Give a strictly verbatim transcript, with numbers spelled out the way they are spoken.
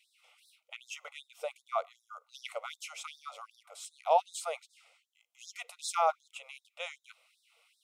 Anything making you think you got your lack of exercise or lack of sleep, all these things, you get to decide what you need to do.